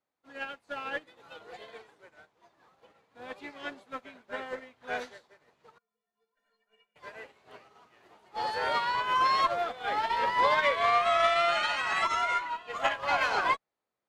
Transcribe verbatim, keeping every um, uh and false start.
On the outside. thirty-one's looking very close.